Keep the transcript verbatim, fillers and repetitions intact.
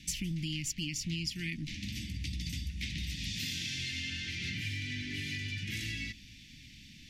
From the S B S Newsroom.